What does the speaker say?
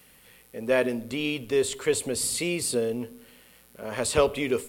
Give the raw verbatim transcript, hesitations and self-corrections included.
and that indeed this Christmas season uh, has helped you to